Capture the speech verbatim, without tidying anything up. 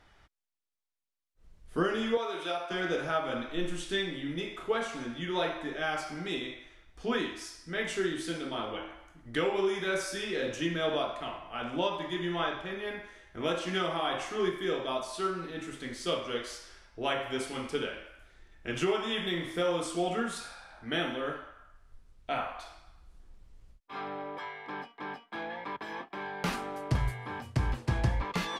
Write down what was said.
For any of you others out there that have an interesting, unique question that you'd like to ask me, please make sure you send it my way. go elite s c at gmail dot com. I'd love to give you my opinion and let you know how I truly feel about certain interesting subjects like this one today. Enjoy the evening, fellow soldiers. Mandler out.